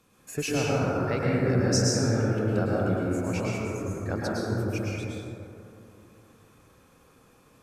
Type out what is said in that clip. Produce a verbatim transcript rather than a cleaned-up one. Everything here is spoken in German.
Fischer hat eigene Ermessen gehandelt und dabei die Vorschriften ganz oben verstoßen.